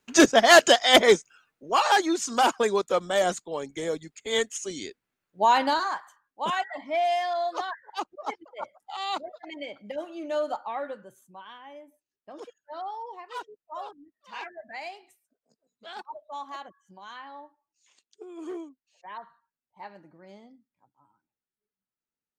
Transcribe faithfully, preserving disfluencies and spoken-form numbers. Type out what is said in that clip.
Just had to ask, why are you smiling with a mask on, Gail? You can't see it. Why not? Why the hell not? Wait a minute. Wait a minute. Don't you know the art of the smize? Don't you know? Haven't you followed Tyra Banks? Taught us all how to smile without having the grin. Come on.